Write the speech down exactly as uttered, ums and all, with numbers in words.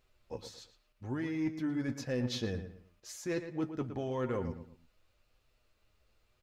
Breathe through the tension. Sit with the boredom.